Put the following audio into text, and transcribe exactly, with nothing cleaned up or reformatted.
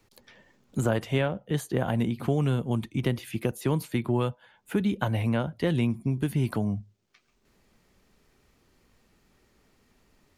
Seither ist er eine Ikone und Identifikationsfigur für die Anhänger der linken Bewegung.